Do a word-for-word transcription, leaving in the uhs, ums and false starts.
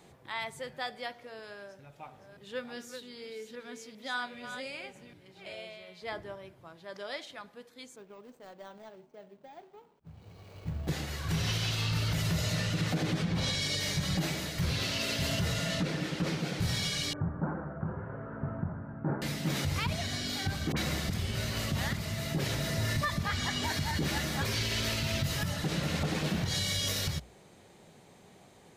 Euh, C'est-à-dire que je me suis, je me suis bien amusée. Et j'ai adoré quoi. J'ai adoré. Je suis un peu triste aujourd'hui. C'est la dernière ici à Viterbo.